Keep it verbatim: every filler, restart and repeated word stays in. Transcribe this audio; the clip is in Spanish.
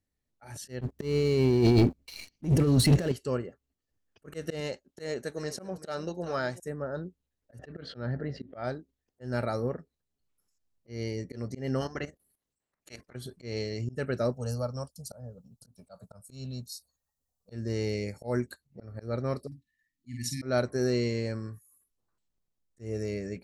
hacerte, introducirte a la historia. Porque te, te, te comienza mostrando como a este man, a este personaje principal, el narrador, eh, que no tiene nombre, que es, perso- que es interpretado por Edward Norton, ¿sabes? El, el Capitán Phillips, el de Hulk, bueno, es Edward Norton, y empieza a hablarte de, de, de, de